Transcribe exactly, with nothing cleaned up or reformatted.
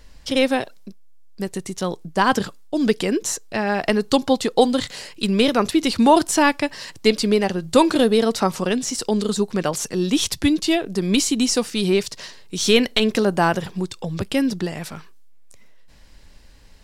geschreven met de titel Dader onbekend. Uh, en het dompelt je onder in meer dan twintig moordzaken. Het neemt je mee naar de donkere wereld van forensisch onderzoek met als lichtpuntje de missie die Sophie heeft. Geen enkele dader moet onbekend blijven.